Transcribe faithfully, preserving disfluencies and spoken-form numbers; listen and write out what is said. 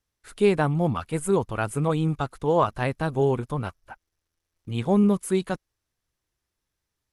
不敬弾も負けず劣らずのインパクトを与えたゴールとなった。日本の追加